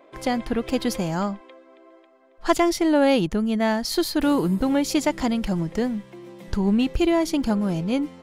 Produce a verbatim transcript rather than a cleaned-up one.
하지 않도록 해주세요. 화장실로의 이동이나 수술 후 운동을 시작하는 경우 등 도움이 필요하신 경우에는